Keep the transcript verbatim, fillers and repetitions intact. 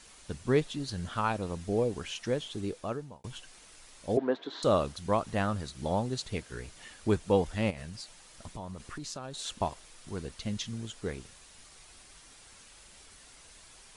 The breeches and hide of the boy were stretched to the uttermost. Old Mister Suggs brought down his longest hickory, with both hands, upon the precise spot where the tension was greatest.